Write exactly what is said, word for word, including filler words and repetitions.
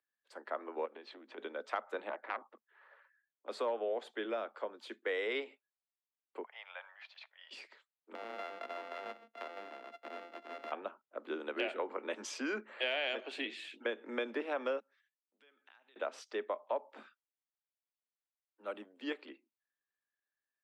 sådan en kamp, hvor den ser ud til, at den er tabt den her kamp. Og så er vores spillere kommet tilbage på en eller anden mystisk vis. Andre er blevet nervøse ja. over på den anden side. Ja, ja, men, præcis. Men, men det her med, hvem er det, der stepper op, når det virkelig